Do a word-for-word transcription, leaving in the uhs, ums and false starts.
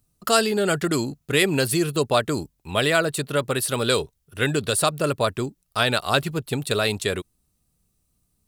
సమకాలీన నటుడు ప్రేమ్ నజీర్తో పాటు మలయాళ చిత్ర పరిశ్రమలో రెండు దశాబ్దాల పాటు ఆయన ఆధిపత్యం చెలాయించారు.